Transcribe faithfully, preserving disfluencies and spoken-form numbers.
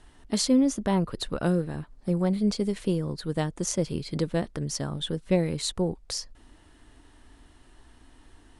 As soon as the banquets were over, they went into the fields without the city to divert themselves with various sports.